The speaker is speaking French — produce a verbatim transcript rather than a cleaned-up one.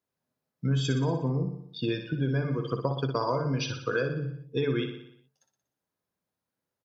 Monsieur Mandon, qui est tout de même votre porte-parole, mes chers collègues, eh oui